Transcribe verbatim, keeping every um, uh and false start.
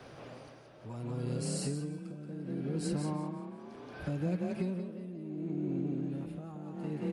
ونيسرك لليسرى فذكر إن نفعت